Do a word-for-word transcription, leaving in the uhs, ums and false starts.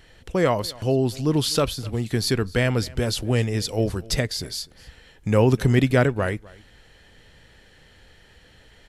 playoffs holds little substance when you consider Bama's best win is over Texas. No, the committee got it right.